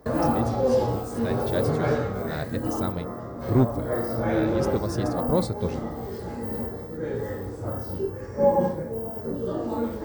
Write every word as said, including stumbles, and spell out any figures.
успеть стать частью а, этой самой группы. А, если у вас есть вопросы, тоже